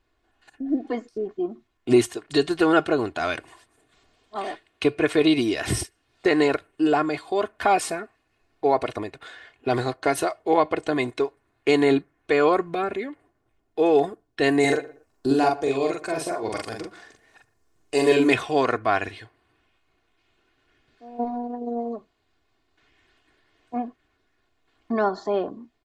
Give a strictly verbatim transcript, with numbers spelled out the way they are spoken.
Pues sí, sí. Listo, yo te tengo una pregunta, a ver, A ver. ¿qué preferirías? ¿Tener la mejor casa o apartamento? ¿La mejor casa o apartamento en el peor barrio o tener la peor casa o apartamento en el mejor barrio? Mm, mm, no sé.